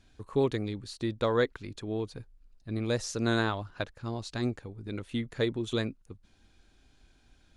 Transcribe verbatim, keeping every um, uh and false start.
Accordingly we steered directly towards it, and in less than an hour had cast anchor within a few cables' length of